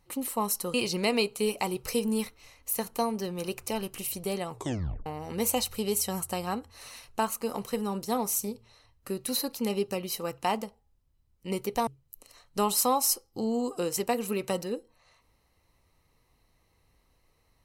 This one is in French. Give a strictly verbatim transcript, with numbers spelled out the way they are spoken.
qu'une fois en story. J'ai même été aller prévenir certains de mes lecteurs les plus fidèles en, en message privé sur Instagram, parce qu'en prévenant bien aussi que tous ceux qui n'avaient pas lu sur Wattpad n'étaient pas... Dans le sens où, euh, c'est pas que je voulais pas d'eux,